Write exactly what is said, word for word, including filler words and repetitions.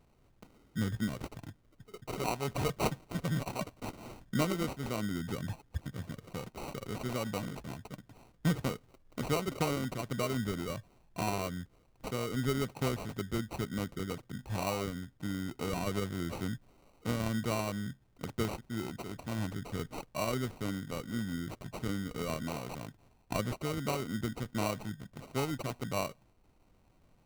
No, it's not. None of this is on the agenda. This is undone, this nonsense. It's on the call and talk about NVIDIA. Um, so NVIDIA, of course, is the big chip maker that's been powering the A I revolution. And, um, it's basically, it's, it's one hundred chips. All the things that you use to train your A I models on. I'll just tell you about it in big technology, but before we talk about